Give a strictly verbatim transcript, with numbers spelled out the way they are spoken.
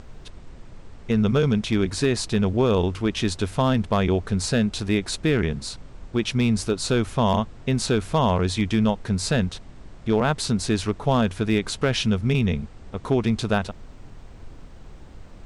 In the moment you exist in a world which is defined by your consent to the experience, which means that so far, insofar as you do not consent, your absence is required for the expression of meaning, according to that